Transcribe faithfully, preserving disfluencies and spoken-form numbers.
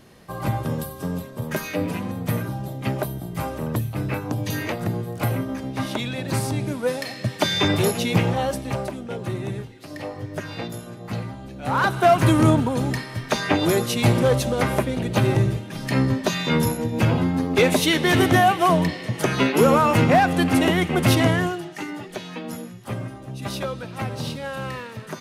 She lit a cigarette, then she passed it to my lips. I felt the room move when she touched my fingertips. If she be the devil, well, I'll have to take my chance. She showed me how to shine.